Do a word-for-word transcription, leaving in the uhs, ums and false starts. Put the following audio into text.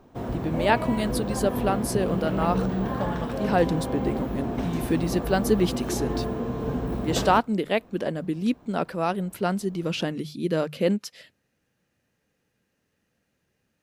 Die Bemerkungen zu dieser Pflanze und danach kommen noch die Haltungsbedingungen, die für diese Pflanze wichtig sind. Wir starten direkt mit einer beliebten Aquarienpflanze, die wahrscheinlich jeder kennt.